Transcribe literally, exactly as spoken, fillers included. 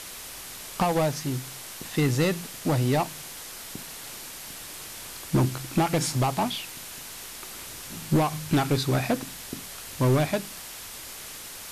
قواسي في زد وهي دونك ناقص سبعطاش وناقص واحد وواحد